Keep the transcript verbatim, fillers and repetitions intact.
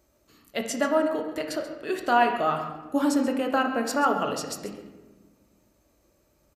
Että sitä voi niinku, tiedätkö, yhtä aikaa, kunhan sen tekee tarpeeksi rauhallisesti.